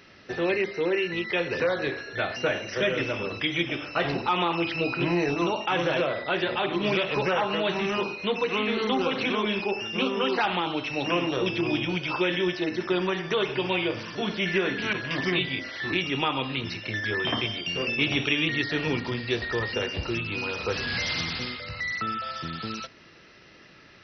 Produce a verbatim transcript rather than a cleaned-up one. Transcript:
Сори, сори, никогда. Садик? Да, садик. Садик забыл. А маму чмокни. Ну, а жаль. А жаль. А чмочку, а мосинку. Ну, поцелуй, ну, поцелуйку. Ну, ну, сам маму чмокни. Ути, ути, ути, колючая, такая мальдочка моя. Ути, дядька. Иди, иди, мама блинчики сделает. Иди. Иди, приведи сынульку из детского садика. Иди, моя хорошая.